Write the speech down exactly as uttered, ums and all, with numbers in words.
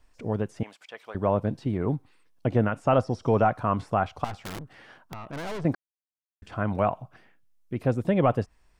or that seems particularly relevant to you. Again, that's side hustle school dot com slash classroom. Uh, and I always encourage you to time well, because the thing about this